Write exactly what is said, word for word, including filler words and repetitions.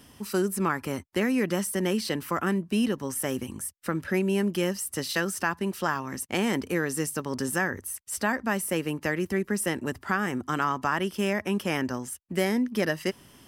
Foods Market. They're your destination for unbeatable savings. From premium gifts to show-stopping flowers and irresistible desserts. Start by saving thirty-three percent with Prime on all body care and candles. Then get a fifty